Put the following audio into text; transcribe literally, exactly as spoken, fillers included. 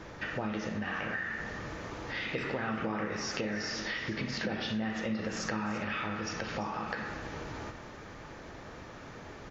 Why does it matter? If groundwater is scarce, you can stretch nets into the sky and harvest the fog.